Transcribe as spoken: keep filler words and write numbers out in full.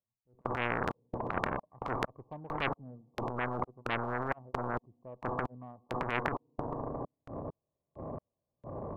ako, ako samostatne máme toto na úvahe, nejaký štát nemá